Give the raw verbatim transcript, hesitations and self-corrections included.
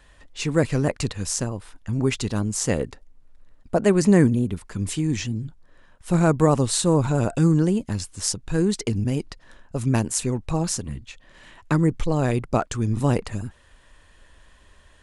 She recollected herself and wished it unsaid. But there was no need of confusion, for her brother saw her only as the supposed inmate of Mansfield Parsonage, and replied but to invite her.